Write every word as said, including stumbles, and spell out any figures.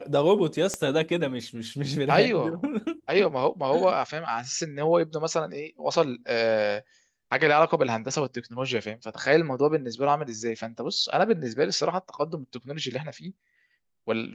ده روبوت يا اسطى، ده كده مش مش مش بني ادم. ايوه ايوه، ما هو ما هو فاهم، على اساس ان هو ابنه مثلا ايه وصل آه حاجه ليها علاقه بالهندسه والتكنولوجيا، فاهم؟ فتخيل الموضوع بالنسبه له عامل ازاي. فانت بص، انا بالنسبه لي الصراحه التقدم التكنولوجي اللي احنا فيه